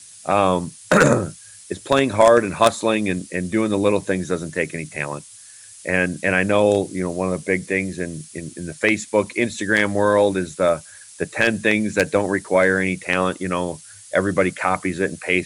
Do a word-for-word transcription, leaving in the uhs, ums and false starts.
um, is playing hard and hustling and, and doing the little things doesn't take any talent. And and I know, you know, one of the big things in, in, in the Facebook, Instagram world is the the ten things that don't require any talent. You know, everybody copies it and pastes